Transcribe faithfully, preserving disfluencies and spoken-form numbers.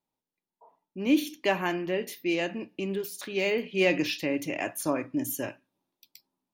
Nicht gehandelt werden industriell hergestellte Erzeugnisse.